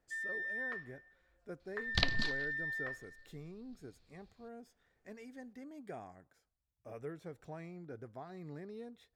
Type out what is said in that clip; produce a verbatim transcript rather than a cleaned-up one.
so arrogant that they declared themselves as kings, as emperors, and even demigods. Others have claimed a divine lineage